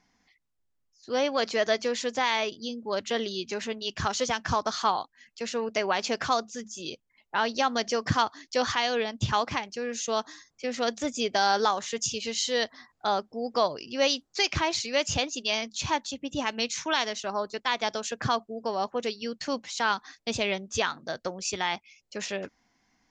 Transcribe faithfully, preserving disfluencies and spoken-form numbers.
所以我觉得就是在英国这里，就是你考试想考得好，就是得完全靠自己，然后要么就靠，就还有人调侃，就是说，就是说自己的老师其实是呃 Google，因为最开始，因为前几年 ChatGPT 还没出来的时候，就大家都是靠 Google 啊或者 YouTube 上那些人讲的东西来，就是